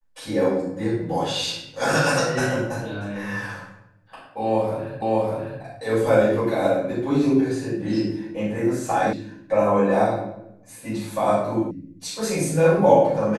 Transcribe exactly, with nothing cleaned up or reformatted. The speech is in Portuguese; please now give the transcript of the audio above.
que é o deboche. Eita, é. Porra, É, porra. é. Eu falei pro cara, depois de eu perceber, entrei no site pra olhar se de fato, tipo assim, se não era um golpe também.